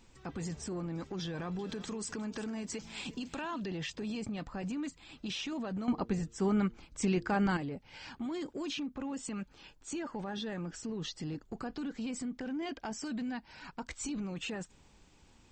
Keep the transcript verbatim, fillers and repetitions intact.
оппозиционными уже работают в русском интернете? И правда ли, что есть необходимость еще в одном оппозиционном телеканале? Мы очень просим тех уважаемых слушателей, у которых есть интернет, особенно активно участвовать